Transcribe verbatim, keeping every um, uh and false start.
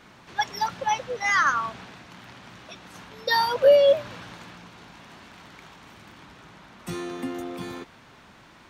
But look right now. It's snowing.